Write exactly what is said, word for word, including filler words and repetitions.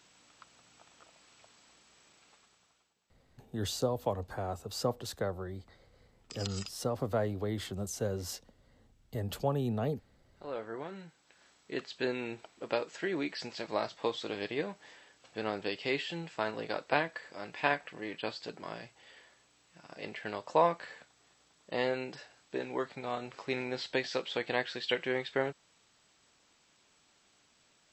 yourself on a path of self-discovery and self-evaluation that says, in twenty nineteen... Hello everyone. It's been about three weeks since I've last posted a video. Been on vacation, finally got back, unpacked, readjusted my uh, internal clock, and been working on cleaning this space up so I can actually start doing experiments.